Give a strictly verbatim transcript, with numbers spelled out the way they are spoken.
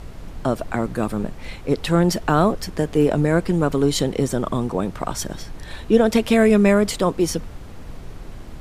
of our government. It turns out that the American Revolution is an ongoing process. You don't take care of your marriage, don't be surprised.